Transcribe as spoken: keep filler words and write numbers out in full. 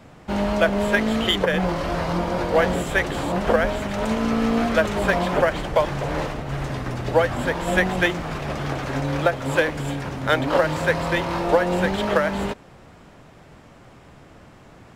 Left six, keep in. Right six, crest. Left six, crest bump. Right six, sixty. Left six, and crest sixty. Right six, crest.